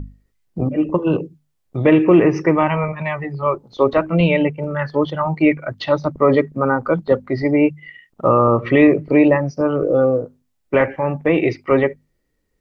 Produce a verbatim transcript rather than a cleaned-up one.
बिल्कुल बिल्कुल, इसके बारे में मैंने अभी सो, सोचा तो नहीं है, लेकिन मैं सोच रहा हूँ कि एक अच्छा सा प्रोजेक्ट बनाकर जब किसी भी फ्री फ्रीलांसर प्लेटफॉर्म पे इस प्रोजेक्ट